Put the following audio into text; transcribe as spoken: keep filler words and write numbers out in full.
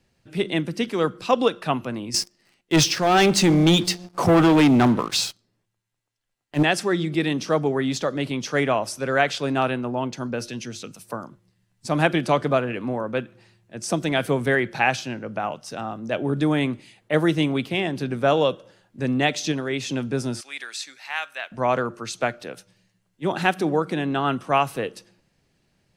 in particular public companies, is trying to meet quarterly numbers. And that's where you get in trouble, where you start making trade-offs that are actually not in the long-term best interest of the firm. So I'm happy to talk about it more, but it's something I feel very passionate about, um, that we're doing everything we can to develop the next generation of business leaders who have that broader perspective. You don't have to work in a nonprofit